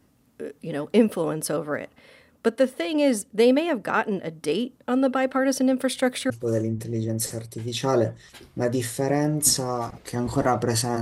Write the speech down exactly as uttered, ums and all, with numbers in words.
you know, influence over it. But the thing is, they may have gotten a date on the bipartisan infrastructure. Dell'intelligenza artificiale, la differenza che ancora presenta